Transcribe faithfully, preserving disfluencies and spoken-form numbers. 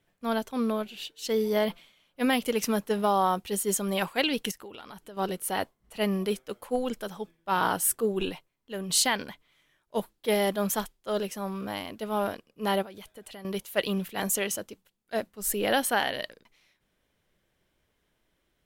några tonårstjejer. Jag märkte liksom att det var precis som när jag själv gick i skolan. Att det var lite så här trendigt och coolt att hoppa skollunchen. Och eh, de satt och liksom, eh, det var när det var jättetrendigt för influencers att typ eh, posera så här.